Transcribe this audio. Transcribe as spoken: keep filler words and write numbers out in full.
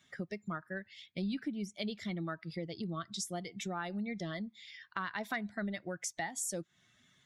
Copic marker. Now you could use any kind of marker here that you want. Just let it dry when you're done. Uh, I find permanent works best. So